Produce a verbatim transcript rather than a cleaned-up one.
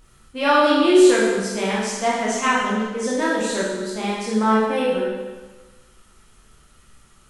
The only new circumstance that has happened is another circumstance in my favor.